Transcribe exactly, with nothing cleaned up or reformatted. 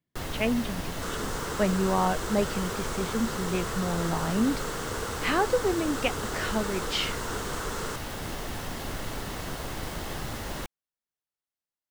changing decisions, when you are making a decision to live more aligned. How do women get the courage